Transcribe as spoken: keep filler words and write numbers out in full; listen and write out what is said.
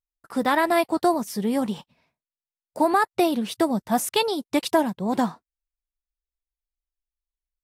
くだらないことをするより、困っている人を助けに行ってきたらどうだ。